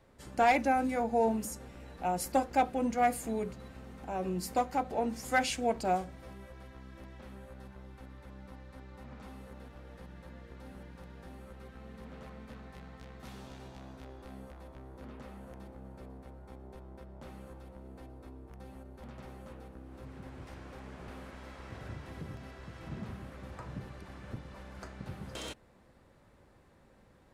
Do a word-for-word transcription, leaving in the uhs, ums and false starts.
Tie down your homes, uh, stock up on dry food, um, stock up on fresh water.